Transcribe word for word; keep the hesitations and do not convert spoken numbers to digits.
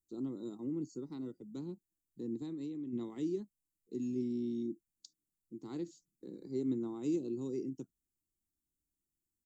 انا عموما السباحه انا بحبها، لان فاهم هي من النوعيه اللي انت عارف، آه، هي من النوعيه اللي هو ايه، انت